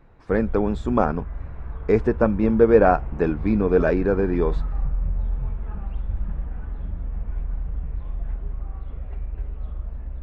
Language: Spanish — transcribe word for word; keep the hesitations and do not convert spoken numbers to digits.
frente o en su mano, éste también beberá del vino de la ira de Dios,